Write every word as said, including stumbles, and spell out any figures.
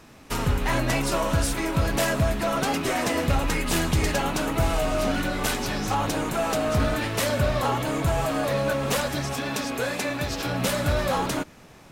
And they told us we were never gonna get it, but we took it on the road, on the road, on the road, in the projects till it's begging instrumental.